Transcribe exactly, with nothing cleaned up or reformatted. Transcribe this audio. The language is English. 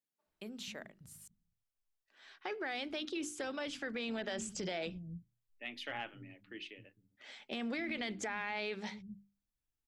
Insurance. Hi, Brian. Thank you so much for being with us today. Thanks for having me. I appreciate it. And we're going to dive